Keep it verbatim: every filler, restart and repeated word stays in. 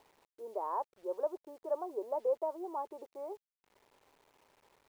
இந்த ஆப் எவ்வளவு சீக்கிரமா எல்லா டேட்டாவையும் மாத்திடுச்சு.